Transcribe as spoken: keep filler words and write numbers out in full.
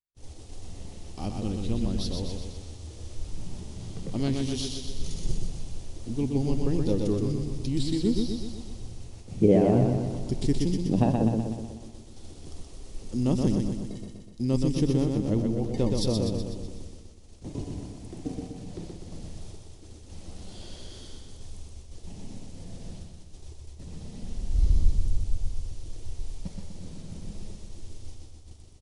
I'm gonna kill myself. I'm actually just... I'm gonna blow my brains out, Jordan. Do you see this? Yeah. The kitchen? Nothing. Nothing should have happened. I walked outside.